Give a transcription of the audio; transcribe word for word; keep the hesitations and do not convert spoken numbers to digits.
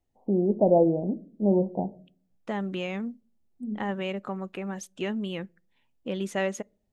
Sí, estaría bien. Me gusta. También, a ver, ¿cómo que más? Dios mío. Elizabeth